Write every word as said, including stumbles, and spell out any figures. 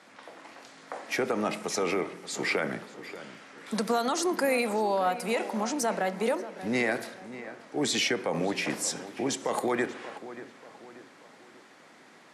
Что там наш пассажир с ушами? Дуплоноженка его отверг, можем забрать. Берем? Нет. Пусть еще помучается. Пусть походит.